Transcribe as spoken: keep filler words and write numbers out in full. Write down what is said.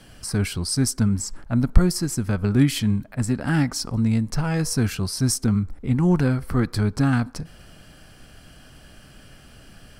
social systems, and the process of evolution as it acts on the entire social system in order for it to adapt